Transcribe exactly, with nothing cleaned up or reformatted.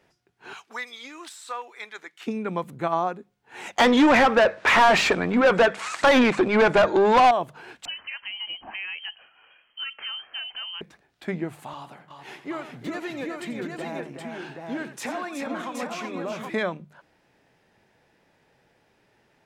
When you sow into the kingdom of God, and you have that passion, and you have that faith, and you have that love to your Father. You're giving it to your daddy. You're telling him how much you love him.